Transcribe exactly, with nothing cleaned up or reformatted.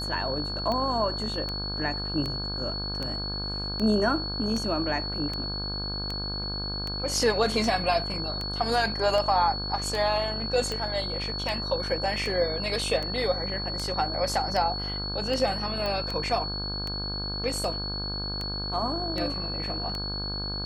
起来，我就觉得哦，就是 Blackpink 的歌。对，你呢？你喜欢 Blackpink 吗？我喜我挺喜欢 Blackpink 的，他们的歌的话啊，虽然歌词上面也是偏口水，但是那个旋律我还是很喜欢的。我想一下，我最喜欢他们的口哨 Whistle。哦，你有听过那首吗？